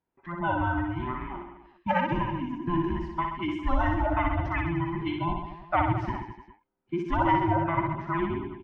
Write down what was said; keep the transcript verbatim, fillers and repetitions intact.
He still has no medical training with the people. He still has no medical training.